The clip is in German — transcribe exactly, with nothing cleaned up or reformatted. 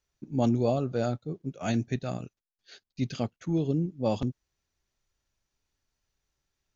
Manualwerke und ein Pedal. Die Trakturen waren